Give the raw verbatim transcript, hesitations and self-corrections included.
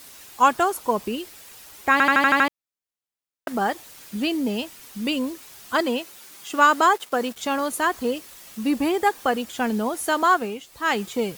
Otoscopy, ટાઈબર, Rinne, Bing અને Schwabach પરીક્ષણો સાથે વિભેદક પરીક્ષણનો સમાવેશ થાય છે.